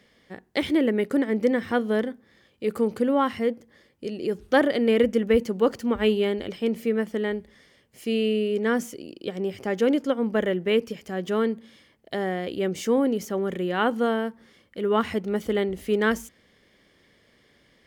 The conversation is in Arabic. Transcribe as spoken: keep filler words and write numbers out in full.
إحنا لما يكون عندنا حظر يكون كل واحد يضطر إنه يرد البيت بوقت معين. الحين في مثلا في ناس يعني يحتاجون يطلعون برا البيت، يحتاجون آه يمشون، يسوون رياضة. الواحد مثلا في ناس